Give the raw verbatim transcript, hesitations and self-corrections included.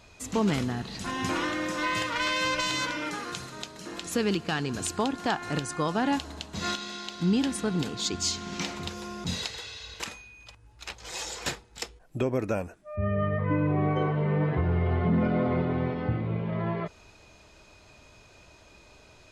Spomenar. Sa velikanima sporta razgovara Miroslav Nešić. Dobar dan.